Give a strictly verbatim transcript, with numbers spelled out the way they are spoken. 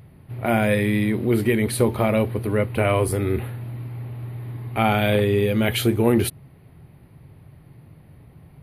I was getting so caught up with the reptiles, and I am actually going to